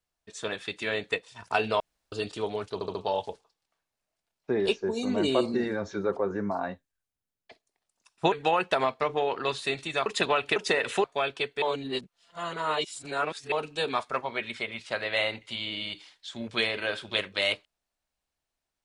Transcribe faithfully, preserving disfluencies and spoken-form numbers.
sono effettivamente al nord, lo sentivo molto poco. Sì, E sì, sì, ma infatti quindi non si usa quasi mai. qualche volta, ma proprio l'ho sentita, forse qualche, forse, forse qualche persona, ah, nice, nello Discord, ma proprio per riferirsi ad eventi super, super vecchi.